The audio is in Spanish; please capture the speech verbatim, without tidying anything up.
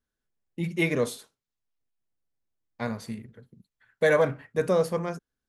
Y, y grosso. Ah, no, sí. Pero bueno, de todas formas.